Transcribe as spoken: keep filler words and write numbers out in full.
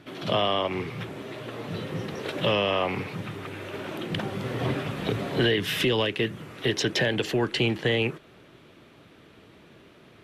um, um, they feel like it it's a ten to fourteen thing.